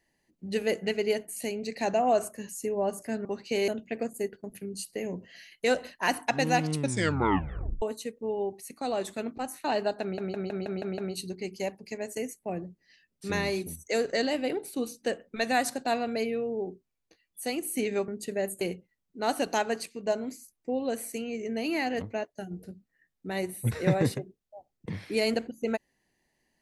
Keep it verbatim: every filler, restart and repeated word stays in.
deve- deveria ser indicada ao Oscar, se o Oscar não, porque tanto preconceito com filme de terror. Eu, a- apesar que, tipo assim, é Hum. terror, tipo, psicológico, eu não posso falar exatamente do que que é, porque vai ser spoiler. Sim, Mas sim. eu, eu levei um susto, mas eu acho que eu tava meio sensível, não tivesse. Nossa, eu tava, tipo, dando uns pulos assim, e nem era pra tanto. Mas eu achei. E ainda por cima.